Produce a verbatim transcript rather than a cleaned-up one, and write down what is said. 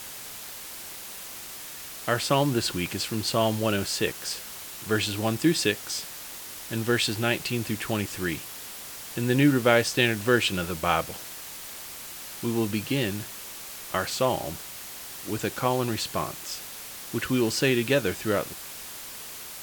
Our psalm this week is from Psalm one oh six, verses one through six, and verses nineteen through twenty-three, in the New Revised Standard Version of the Bible. We will begin our psalm with a call and response, which we will say together throughout the